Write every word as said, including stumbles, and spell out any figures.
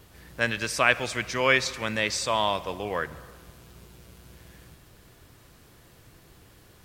Then the disciples rejoiced when they saw the Lord.